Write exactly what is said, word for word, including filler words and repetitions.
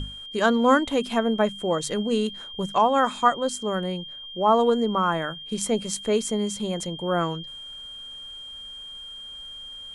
The unlearned take heaven by force, and we, with all our heartless learning, wallow in the mire. He sank his face in his hands and groaned.